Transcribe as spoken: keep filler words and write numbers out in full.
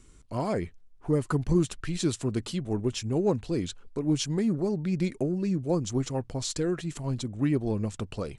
I, who have composed pieces for the keyboard which no one plays, but which may well be the only ones which our posterity finds agreeable enough to play.